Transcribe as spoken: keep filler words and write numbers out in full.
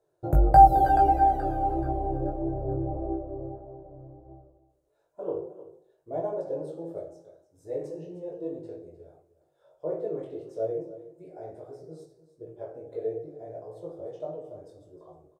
Hallo, mein Name ist Dennis Hofeins, Sales-Ingenieur der Vita GmbH. Heute möchte ich zeigen, wie einfach es ist, mit Perbnik-Geräten eine auswahlfreie Standortvernetzung zu bekommen.